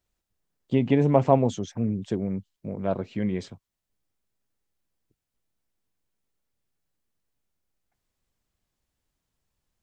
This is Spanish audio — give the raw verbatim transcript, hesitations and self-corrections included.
¿Quién, quién es más famoso según, según como la región y eso?